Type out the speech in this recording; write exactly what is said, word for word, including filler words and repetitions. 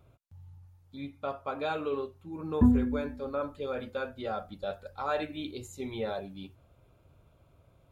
Il pappagallo notturno frequenta un'ampia varietà di habitat aridi e semiaridi.